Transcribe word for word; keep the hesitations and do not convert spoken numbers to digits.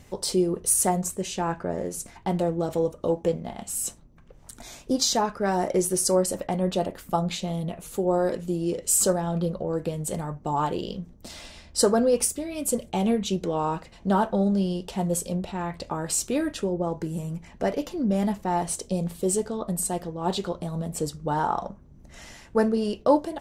to sense the chakras and their level of openness. Each chakra is the source of energetic function for the surrounding organs in our body. So when we experience an energy block, not only can this impact our spiritual well-being, but it can manifest in physical and psychological ailments as well. When we open